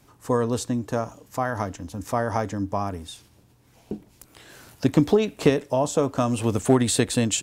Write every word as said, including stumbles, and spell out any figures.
for listening to fire hydrants and fire hydrant bodies. The complete kit also comes with a forty-six inch